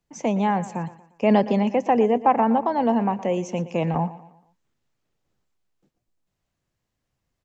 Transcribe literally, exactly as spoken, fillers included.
Enseñanza, que no tienes que salir de parranda cuando los demás te dicen que no.